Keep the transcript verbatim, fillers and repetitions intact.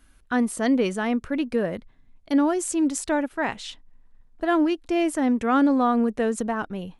On Sundays I am pretty good, and always seem to start afresh, but on weekdays I am drawn along with those about me,